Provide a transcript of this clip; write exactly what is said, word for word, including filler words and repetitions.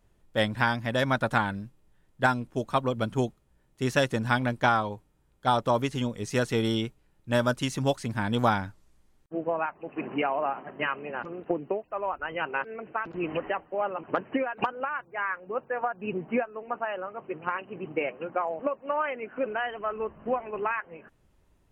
แปลงทางให้ได้มาตรฐานดังผู้ขับรถบรรทุกที่ใช้เส้นทางดังกล่าวกล่าวต่อวิทยุเอเชียเสรีในวันที่สิบหกสิงหาคมนี้ว่าผู้ก็รักผู้ปิ่นเที่ยวล่ะยามนี่น่ะมันฝนตกตลอดนะยันนะมันสั่นหินบ่จับก้อนมันเจือนมันลาดยางเบิดแต่ว่าดินเจือนลงมาใส่แล้วก็เป็นทางที่ดินแดงคือเก่ารถน้อยนี่ขึ้นได้แต่ว่ารถพ่วงรถลากนี่